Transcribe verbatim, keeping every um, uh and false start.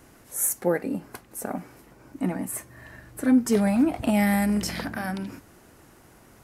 sporty. So anyways, that's what I'm doing. And um,